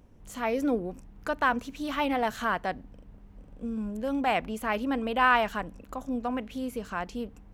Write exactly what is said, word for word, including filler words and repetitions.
ไซส์หนูก็ตามที่พี่ให้นั่นแหละค่ะแต่เรื่องแบบดีไซน์ที่มันไม่ได้อะค่ะก็คงต้องเป็นพี่สิคะที่